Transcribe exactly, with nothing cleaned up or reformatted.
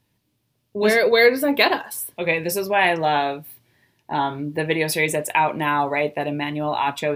Where where does that get us? Okay, this is why I love um, the video series that's out now, right? That Emmanuel Acho